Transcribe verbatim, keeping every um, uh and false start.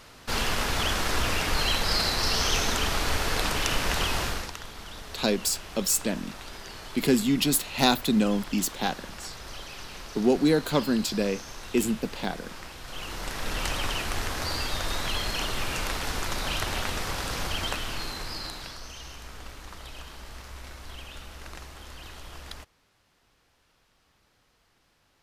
Types of stemming, because you just have to know these patterns. But what we are covering today isn't the pattern.